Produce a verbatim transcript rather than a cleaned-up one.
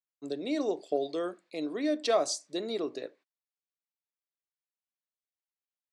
the needle holder and readjust the needle tip.